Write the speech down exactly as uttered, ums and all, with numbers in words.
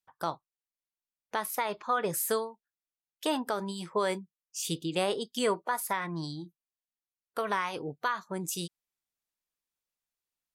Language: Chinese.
国。巴塞普勒斯建国年份是伫咧一九八三年，国内有百分之